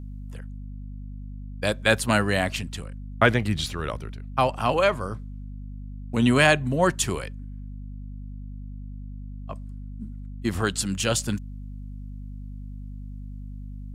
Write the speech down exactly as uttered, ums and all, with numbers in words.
there. That That's my reaction to it. I think he just threw it out there, too. How, however, when you add more to it, uh, you've heard some Justin